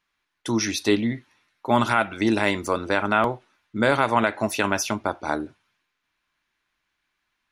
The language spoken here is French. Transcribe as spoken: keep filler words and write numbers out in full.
Tout juste élu, Konrad Wilhelm von Wernau meurt avant la confirmation papale.